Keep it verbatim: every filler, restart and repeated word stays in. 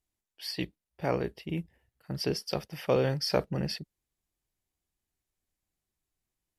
municipality consists of the following sub-municipalities.